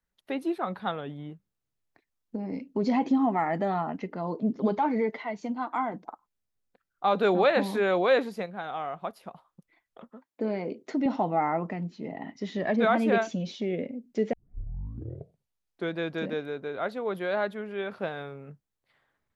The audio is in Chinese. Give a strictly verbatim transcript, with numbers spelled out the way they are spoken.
飞机上看了一。对，我觉得还挺好玩儿的。这个我我当时是看先看二的，哦，对，我也然后是，我也是先看二，好巧。对特别好玩儿，我感觉就是而且对，而且他那个情绪就在对对对对对对对，而且我觉得他就是很